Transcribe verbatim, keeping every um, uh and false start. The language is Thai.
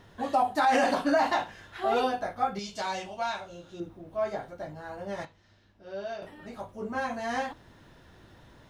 กูตกใจเลยตอนแรกเออแต่ก็ดีใจเพราะว่าเออคือกูก็อยากจะแต่งงานแล้วไงเออนี่ขอบคุณมากนะ